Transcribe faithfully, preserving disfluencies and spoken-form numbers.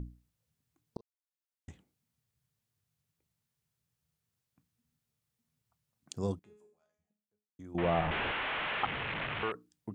A little giveaway. You uh,